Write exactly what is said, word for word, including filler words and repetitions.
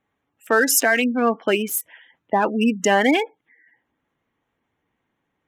first starting from a place that we've done it,